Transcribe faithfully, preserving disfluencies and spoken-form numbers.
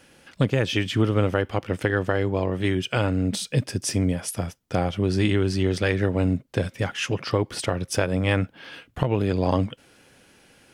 Like, yeah, she, she would have been a very popular figure, very well reviewed. And it did seem, yes, that, that was, it was years later when the, the actual trope started setting in, probably along